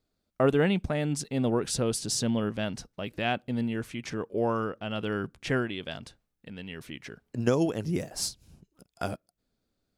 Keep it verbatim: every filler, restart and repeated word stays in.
Are there any plans in the works to host a similar event like that in the near future, or another charity event in the near future? No and yes. Uh,